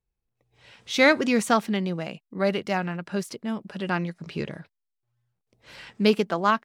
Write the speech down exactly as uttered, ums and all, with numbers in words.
Share it with yourself in a new way. Write it down on a Post-it note, put it on your computer. Make it the lock